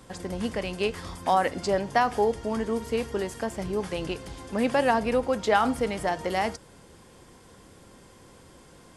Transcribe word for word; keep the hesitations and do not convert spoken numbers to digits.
नहीं करेंगे और जनता को पूर्ण रूप से पुलिस का सहयोग देंगे। वहीं पर राहगीरों को जाम से निजात दिलाया।